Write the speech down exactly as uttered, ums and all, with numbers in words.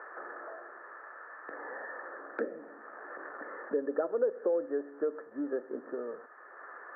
Then the governor's soldiers took Jesus into